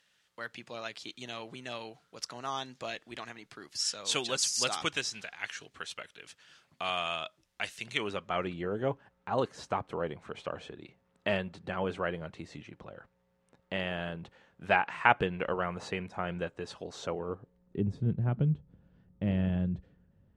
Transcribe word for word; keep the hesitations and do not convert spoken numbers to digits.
where people are like, you know, we know what's going on, but we don't have any proof. So, so let's stop. let's put this into actual perspective. Uh, I think it was about a year ago. Alex stopped writing for Star City and now is writing on T C G Player, and that happened around the same time that this whole Sower incident happened, and